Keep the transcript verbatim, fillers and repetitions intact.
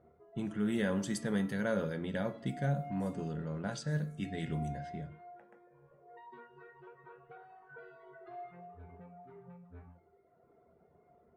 Incluía un sistema integrado de mira óptica, módulo láser y de iluminación.